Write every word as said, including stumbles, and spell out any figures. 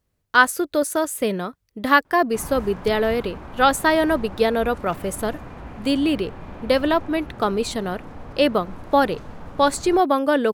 ଆଶୁତୋଷ ସେନ ଢାକା ବିଶ୍ୱବିଦ୍ୟାଳୟରେ ରସାୟନ ବିଜ୍ଞାନର ପ୍ରଫେସର, ଦିଲ୍ଲୀରେ ଡେଭଲପମେଣ୍ଟ କମିଶନର ଏବଂ ପରେ ପଶ୍ଚିମବଙ୍ଗ ଲୋକ